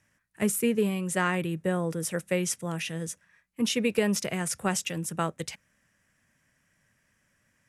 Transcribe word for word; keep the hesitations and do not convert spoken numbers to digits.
I see the anxiety build as her face flushes, and she begins to ask questions about the